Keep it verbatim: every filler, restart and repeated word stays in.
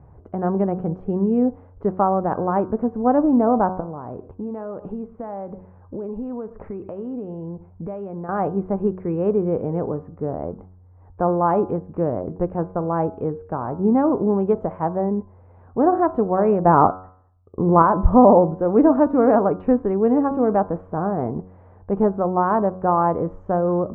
and I'm going to continue to follow that light, because what do we know about the light? You know, he said when he was creating day and night, he said he created it and it was good. The light is good because the light is God. You know, when we get to heaven, we don't have to worry about light bulbs, or we don't have to worry about electricity. We don't have to worry about the sun, because the light of God is so